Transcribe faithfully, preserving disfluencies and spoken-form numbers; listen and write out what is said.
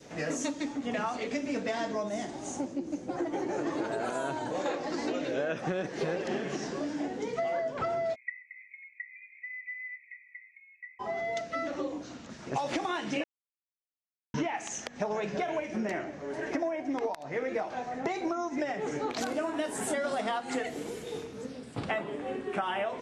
This, you know, it could be a bad romance. Oh, come on, Dan. Yes, Hillary, get away from there. Come away from the wall. Here we go. Big movement. And you don't necessarily have to. And Kyle.